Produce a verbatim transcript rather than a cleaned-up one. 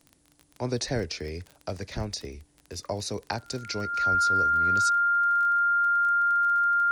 On the territory of the county is also active Joint Council of Municipalities.